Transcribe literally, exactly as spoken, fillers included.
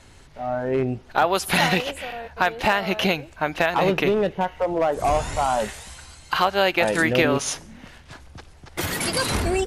Sorry. I was panicking. Sorry, sorry, I'm panicking. Sorry. I'm panicking. I was being attacked from like all sides. How did I get right, three no kills? You got three